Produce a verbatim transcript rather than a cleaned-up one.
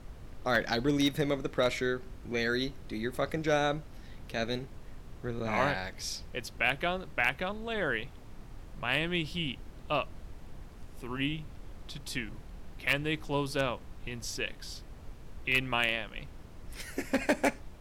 Alright, I relieve him of the pressure. Larry, do your fucking job. Kevin, relax. Right. It's back on back on Larry. Miami Heat up three to two. Can they close out in six in Miami?